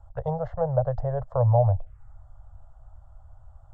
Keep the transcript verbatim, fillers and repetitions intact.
The Englishman meditated for a moment.